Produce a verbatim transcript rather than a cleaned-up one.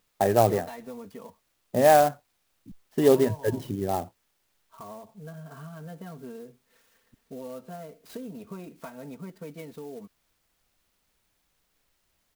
待到两待这么久，哎呀，是有点神奇啦。哦、好，那啊，那这样子，我在，所以你会反而你会推荐说我们。